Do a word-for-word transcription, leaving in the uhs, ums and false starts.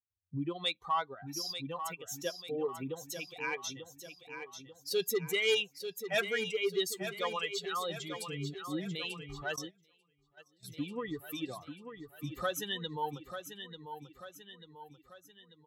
We don't make progress. We don't make. We don't progress. take a step we forward. We don't take action. We don't take action. So today, so today, every day this week, I want to challenge you to remain present. Be where your feet are. Be where your feet. Be present in the moment. Present in the moment. Present in the moment. Present in the moment.